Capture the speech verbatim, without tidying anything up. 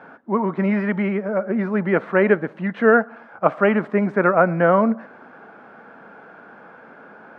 We can easily be, uh, easily be afraid of the future, afraid of things that are unknown.